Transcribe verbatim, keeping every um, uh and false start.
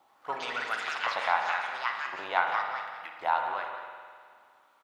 พรุ่งนี้มันวันราชการนะหรือยังหยุดยาวด้วย